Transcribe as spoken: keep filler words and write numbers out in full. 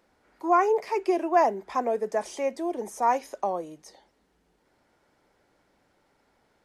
Gwain Caegirwen pan oedd y darlledwr yn saith oed.